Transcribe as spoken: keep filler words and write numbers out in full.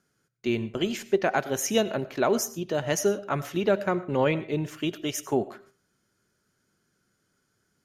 Den Brief bitte adressieren an Klaus-Dieter Hesse, Am Fliederkamp neun in Friedrichskoog.